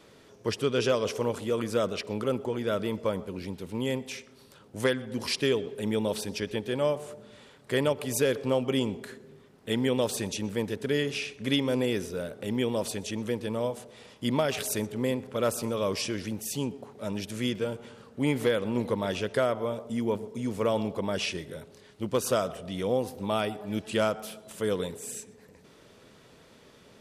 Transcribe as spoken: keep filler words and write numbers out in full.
pois todas elas foram realizadas com grande qualidade e empenho pelos intervenientes. O Velho do Restelo, em mil novecentos e oitenta e nove, Quem Não Quiser Que Não Brinque, em mil novecentos e noventa e três, Grimanesa, em mil novecentos e noventa e nove e, mais recentemente, para assinalar os seus vinte e cinco anos de vida, O Inverno Nunca Mais Acaba e o, e o Verão Nunca Mais Chega, no passado dia onze de maio, no Teatro Feirense.